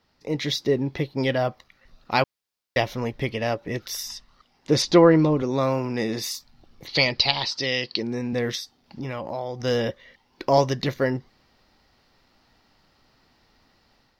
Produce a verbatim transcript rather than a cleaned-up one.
interested in picking it up, I would definitely pick it up. It's the story mode alone is fantastic, and then there's, you know, all the all the different